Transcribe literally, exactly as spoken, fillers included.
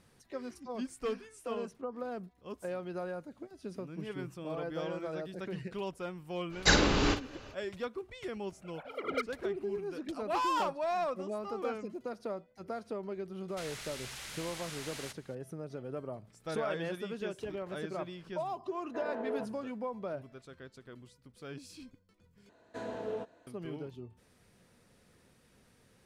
Ciekawy skok. Idź stąd, idź stąd. To jest problem. Ej, on mnie dalej atakuje, czy co? No nie wiem, co on robi, ale on jest jakimś takim klocem wolnym. Ej, ja go biję mocno. Czekaj, kurde. Wow, wow, dostałem. Ta tarcza, ta tarcza mega dużo daje, stary. Trzeba uważać, dobra, czekaj, jestem na drzewie, dobra. Stary, słuchaj, a jestem wyżej od ciebie, mam więcej praw. Jest... O kurde, jak mnie wydzwonił bombę. Kurde, czekaj, czekaj, muszę tu przejść. Co mi uderzył?